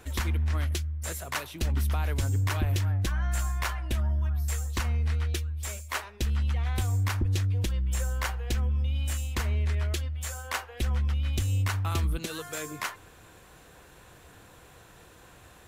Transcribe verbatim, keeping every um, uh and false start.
She the print. That's how blessed you won't be spotted around your boy. I know whips and chains and you can't tie me down, but you can whip your lovin' on me, baby. Whip your lovin' on me. I'm vanilla, baby.